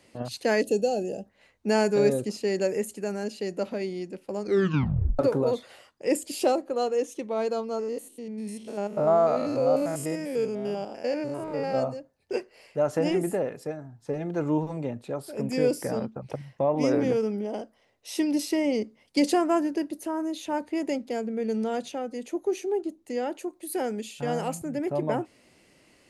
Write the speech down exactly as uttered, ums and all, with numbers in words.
Ha, Şikayet eder ya. Nerede o eski evet. şeyler? Eskiden her şey daha iyiydi falan. Öyle. O Şarkılar. eski şarkılar, eski bayramlar, eski müzikler falan. Aa, Öyle, daha öyle sen gençsin seviyorum ya. ya. Evet yani. Daha. Ya senin bir Neyse de sen, senin bir de ruhun genç ya, sıkıntı yok yani. diyorsun. Tamam, tamam. Vallahi öyle. Bilmiyorum ya. Şimdi şey, geçen radyoda bir tane şarkıya denk geldim böyle Naçar diye. Çok hoşuma gitti ya. Çok güzelmiş. Yani Ha, aslında demek ki ben tamam.